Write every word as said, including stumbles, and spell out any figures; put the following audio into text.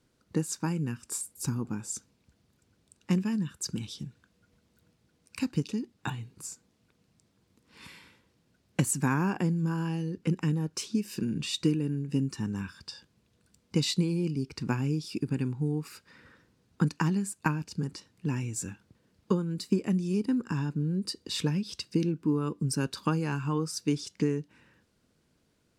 des Weihnachtszaubers. Ein Weihnachtsmärchen. Kapitel eins. Es war einmal in einer tiefen, stillen Winternacht. Der Schnee liegt weich über dem Hof und alles atmet leise. Und wie an jedem Abend schleicht Wilbur, unser treuer Hauswichtel,